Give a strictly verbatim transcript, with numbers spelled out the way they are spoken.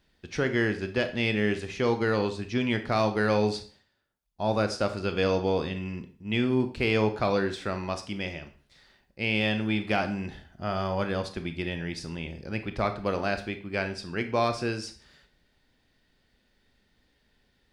the triggers, the detonators, the showgirls, the junior cowgirls, all that stuff is available in new K O colors from Muskie Mayhem. And we've gotten, uh, what else did we get in recently? I think we talked about it last week. We got in some Rig Bosses.